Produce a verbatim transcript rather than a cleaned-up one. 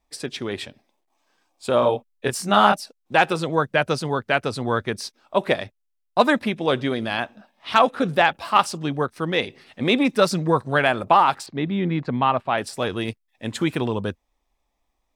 situation. So it's not, that doesn't work, that doesn't work, that doesn't work. It's, okay, other people are doing that. How could that possibly work for me? And maybe it doesn't work right out of the box. Maybe you need to modify it slightly and tweak it a little bit